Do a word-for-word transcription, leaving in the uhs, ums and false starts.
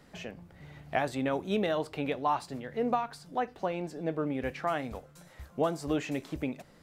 As you know, emails can get lost in your inbox like planes in the Bermuda Triangle. One solution to keeping